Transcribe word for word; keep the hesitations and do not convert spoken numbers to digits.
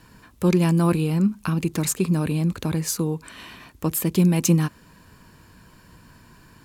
podľa noriem, auditorských noriem, ktoré sú v podstate medzinárodné.